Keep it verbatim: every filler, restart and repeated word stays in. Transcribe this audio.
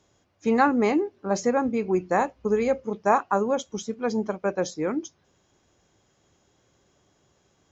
Finalment, la seva ambigüitat podria portar a dues possibles interpretacions.